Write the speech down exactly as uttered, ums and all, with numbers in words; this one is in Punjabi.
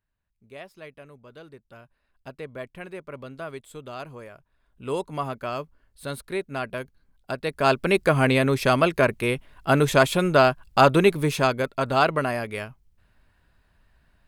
ਗੈਸ ਲਾਈਟਾਂ ਨੂੰ ਬਦਲ ਦਿੱਤਾ ਅਤੇ ਬੈਠਣ ਦੇ ਪ੍ਰਬੰਧਾਂ ਵਿੱਚ ਸੁਧਾਰ ਹੋਇਆ, ਲੋਕ ਮਹਾਂਕਾਵਿ, ਸੰਸਕ੍ਰਿਤ ਨਾਟਕ ਅਤੇ ਕਾਲਪਨਿਕ ਕਹਾਣੀਆਂ ਨੂੰ ਸ਼ਾਮਲ ਕਰਕੇ ਅਨੁਸ਼ਾਸਨ ਦਾ ਆਧੁਨਿਕ ਵਿਸ਼ਾਗਤ ਅਧਾਰ ਬਣਾਇਆ ਗਿਆ।